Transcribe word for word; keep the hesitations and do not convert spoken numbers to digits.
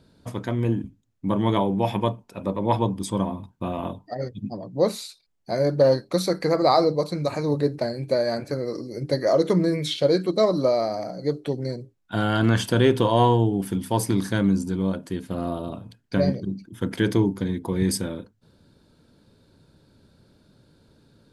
فاكمل برمجه او بحبط ببقى بحبط بسرعه ف ايوه فاهمك. بص، يعني ب- قصة كتاب العقل الباطن ده حلو جدا. يعني انت يعني انت انت قريته منين؟ اشتريته ده ولا جبته منين؟ انا اشتريته اه وفي الفصل الخامس دلوقتي فكان جامد. فكرته كانت كويسه.